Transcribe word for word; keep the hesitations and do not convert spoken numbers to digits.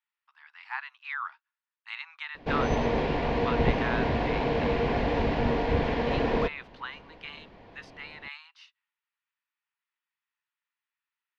They had an era. They didn't get it done, but they had a, a unique way of playing the game this day and age.